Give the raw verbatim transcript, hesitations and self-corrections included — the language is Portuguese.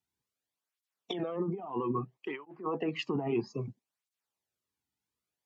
E não é no biólogo. Eu que vou ter que estudar isso.